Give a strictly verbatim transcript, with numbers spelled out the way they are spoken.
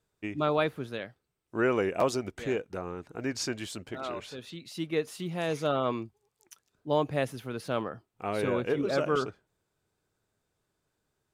My wife was there. Really? I was in the pit, yeah. Don. I need to send you some pictures. Oh, so she she gets she has um lawn passes for the summer. Oh so yeah. if it you ever actually...